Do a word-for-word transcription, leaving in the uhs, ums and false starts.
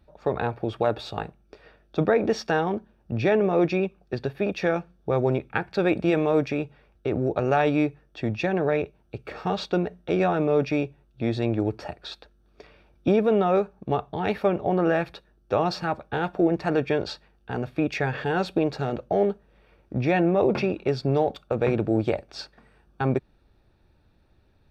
from Apple's website. To break this down, Genmoji is the feature where when you activate the emoji, it will allow you to generate a custom A I emoji using your text. Even though my iPhone on the left does have Apple Intelligence and the feature has been turned on, Genmoji is not available yet. And